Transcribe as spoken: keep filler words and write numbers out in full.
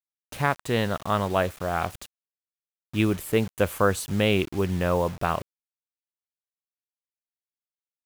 captain on a life raft, you would think the first mate would know about